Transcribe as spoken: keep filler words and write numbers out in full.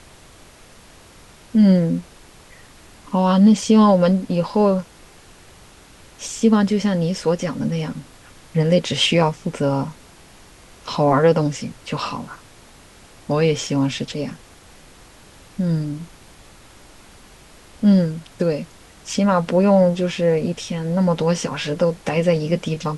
嗯，好啊，那希望我们以后，希望就像你所讲的那样，人类只需要负责好玩儿的东西就好了。我也希望是这样。嗯嗯，对，起码不用就是一天那么多小时都待在一个地方